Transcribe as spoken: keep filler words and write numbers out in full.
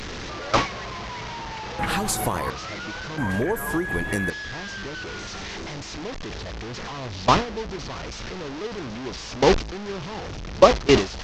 House fires have become more frequent in the past decades, and smoke detectors are a viable device in alerting you of smoke in your home. But it is